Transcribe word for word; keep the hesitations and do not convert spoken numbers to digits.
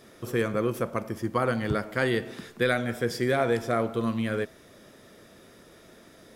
y andaluzas participaron en las calles de la necesidad de esa autonomía de